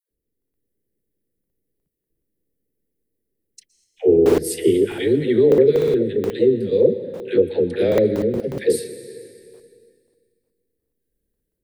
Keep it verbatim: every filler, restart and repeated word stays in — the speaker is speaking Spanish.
Pues sí, a mí yo me acuerdo en el Play dos lo compraba en un peso.